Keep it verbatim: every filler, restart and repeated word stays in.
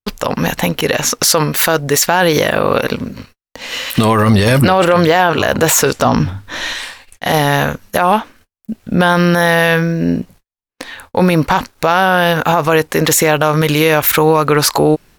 om, jag tänker det, som född i Sverige och norr om Gävle. Norr om Gävle dessutom. Eh, ja, men eh, och min pappa har varit intresserad av miljöfrågor och skog